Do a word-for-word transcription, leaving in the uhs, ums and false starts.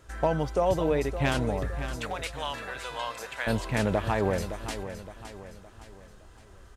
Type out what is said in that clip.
almost all the way to Canmore, twenty kilometers along the Trans-Canada Highway.